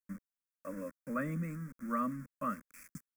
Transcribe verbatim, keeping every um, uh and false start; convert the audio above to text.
of a flaming rum punch.